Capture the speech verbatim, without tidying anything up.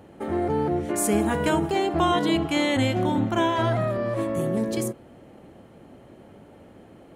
Será que alguém pode querer comprar? Tem antes